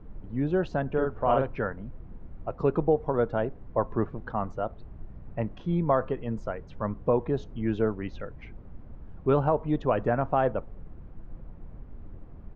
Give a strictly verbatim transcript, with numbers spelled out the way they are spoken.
user-centered product journey, a clickable prototype or proof of concept, and key market insights from focused user research. We'll help you to identify the